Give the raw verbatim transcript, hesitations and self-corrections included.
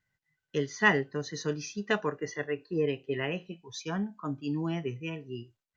El salto se solicita porque se requiere que la ejecución continúe desde allí.